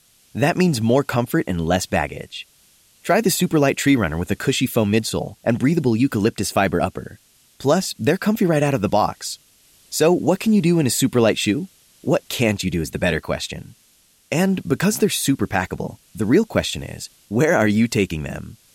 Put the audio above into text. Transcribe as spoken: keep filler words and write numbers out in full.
That means more comfort and less baggage. Try the Superlight Tree Runner with a cushy foam midsole and breathable eucalyptus fiber upper. Plus, they're comfy right out of the box. So what can you do in a Superlight shoe? What can't you do is the better question. And because they're super packable, the real question is, where are you taking them?